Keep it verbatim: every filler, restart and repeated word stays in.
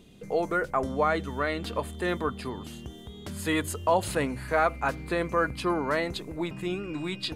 over a wide range of temperatures. Seeds often have a temperature range within which